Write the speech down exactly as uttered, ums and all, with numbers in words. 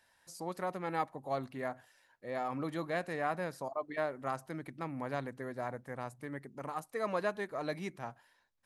सोच रहा था, मैंने आपको कॉल किया। ए, हम लोग जो गए थे याद है सौरभ यार, रास्ते में कितना मजा लेते हुए जा रहे थे, रास्ते में कितना, रास्ते का मजा तो एक अलग ही था।